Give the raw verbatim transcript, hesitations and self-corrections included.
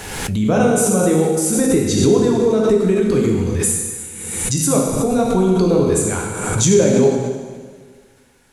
リバランスまでを全て自動で行ってくれるというものです。実はここがポイントなのですが、従来の